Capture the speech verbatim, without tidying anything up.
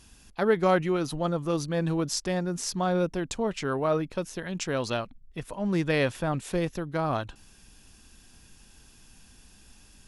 I regard you as one of those men who would stand and smile at their torture while he cuts their entrails out, if only they have found faith or God.